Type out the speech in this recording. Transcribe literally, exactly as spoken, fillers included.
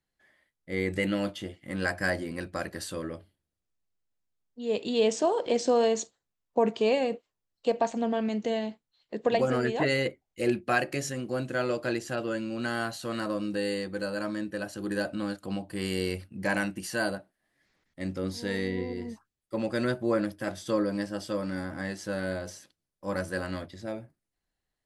eh, de noche en la calle, en el parque solo. ¿Y, y eso, eso es por qué? ¿Qué pasa normalmente? ¿Es por la Bueno, es inseguridad? que el parque se encuentra localizado en una zona donde verdaderamente la seguridad no es como que garantizada. Mm, Entonces, como que no es bueno estar solo en esa zona a esas horas de la noche, ¿sabes?